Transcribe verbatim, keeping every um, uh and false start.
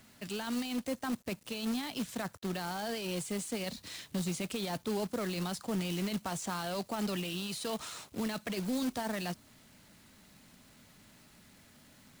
La mente tan pequeña y fracturada de ese ser. Nos dice que ya tuvo problemas con él en el pasado cuando le hizo una pregunta relacionada